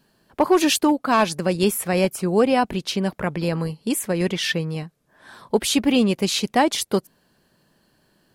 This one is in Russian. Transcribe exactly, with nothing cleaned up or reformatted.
Похоже, что у каждого есть своя теория о причинах проблемы и свое решение. Общепринято считать, что